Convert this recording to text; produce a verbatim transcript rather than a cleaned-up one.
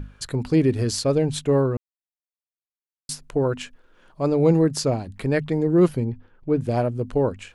completed his southern storeroom porch on the windward side, connecting the roofing with that of the porch.